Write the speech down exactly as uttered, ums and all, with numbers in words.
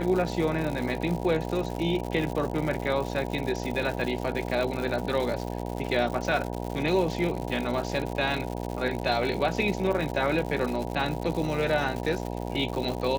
regulaciones, donde mete impuestos y que el propio mercado sea quien decide las tarifas de cada una de las drogas. ¿Y qué va a pasar? Tu negocio ya no va a ser tan rentable, va a seguir siendo rentable, pero no tanto como lo era antes, y como todos